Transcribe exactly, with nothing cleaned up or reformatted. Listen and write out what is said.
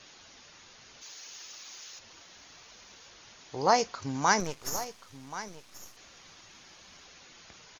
Лайк мамикс, лайк мамикс.